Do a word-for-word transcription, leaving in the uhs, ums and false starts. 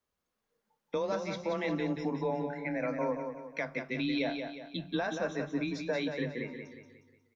Todas disponen de un furgón generador, cafetería y plazas de turista y retretes.